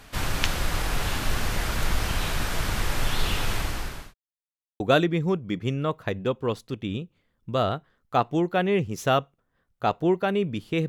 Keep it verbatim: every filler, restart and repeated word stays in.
ভোগালী বিহুত বিভিন্ন খাদ্য প্ৰস্তুতি বা কাপোৰ কানিৰ হিচাপ কাপোৰ কানি বিশেষ